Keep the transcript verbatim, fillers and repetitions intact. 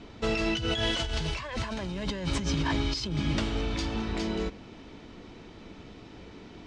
你看着他们，你会觉得自己很幸运。